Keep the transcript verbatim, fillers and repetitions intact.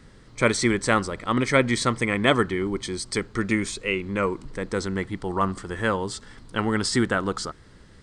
try to see what it sounds like. I'm going to try to do something I never do, which is to produce a note that doesn't make people run for the hills, and we're going to see what that looks like.